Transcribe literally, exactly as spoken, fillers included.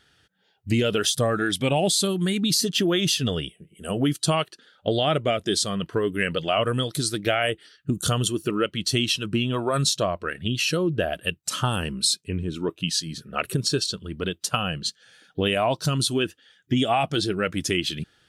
the other starters, but also maybe situationally. You know, we've talked a lot about this on the program, but Loudermilk is the guy who comes with the reputation of being a run stopper, and he showed that at times in his rookie season. Not consistently, but at times. Leal comes with the opposite reputation.